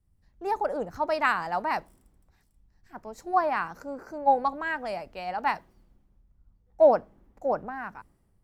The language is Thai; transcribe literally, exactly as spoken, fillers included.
เรียกคนอื่นเข้าไปด่าแล้วแบบหาตัวช่วยอ่ะคือคืองงมากๆเลยอ่ะแกแล้วแบบโกรธโกรธมากอ่ะ